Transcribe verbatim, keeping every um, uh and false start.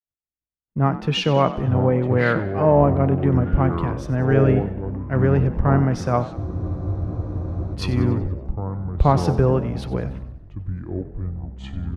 not to show up in a way where, oh, I got to do my podcast. And I really, I really had primed myself to possibilities with